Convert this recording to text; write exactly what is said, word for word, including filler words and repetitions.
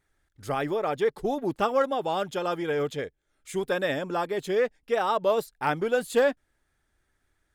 Driver આજે ખૂબ ઉતાવળમાં વાહન ચલાવી રહ્યો છે. શું તેને એમ લાગે છે કે આ બસ એમ્બ્યુલન્સ છે?